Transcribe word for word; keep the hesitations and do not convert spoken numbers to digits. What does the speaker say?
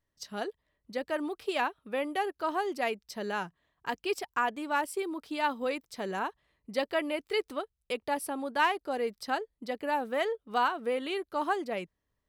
छल जकर मुखिया वेन्डर कहल जाइत छलाह आ किछु आदिवासी मुखिया होइत छलाह जकर नेतृत्व एकटा समुदाय करैत छल जकरा वेल वा वेलिर कहल जाइत।